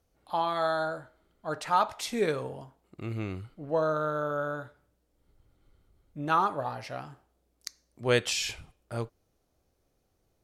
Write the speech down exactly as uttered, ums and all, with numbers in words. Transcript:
our our top two mm-hmm. were not Raja. Which, oh,